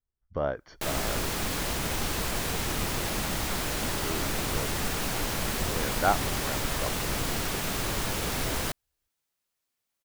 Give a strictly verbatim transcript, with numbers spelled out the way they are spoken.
but uh, that was